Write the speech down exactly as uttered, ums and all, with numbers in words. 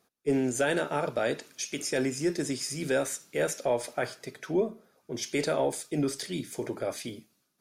In seiner Arbeit spezialisierte sich Sievers erst auf Architektur und später auf Industriefotografie.